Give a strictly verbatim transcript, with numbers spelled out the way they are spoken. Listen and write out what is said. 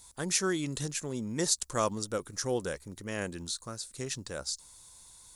I'm sure he intentionally missed problems about control deck and command in his classification test.